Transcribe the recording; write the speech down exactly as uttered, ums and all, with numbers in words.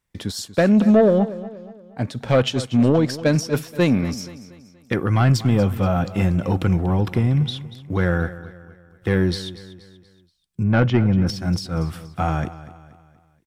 to spend more and to purchase more expensive things. It reminds me of uh, in open world games where there's nudging in the sense of uh,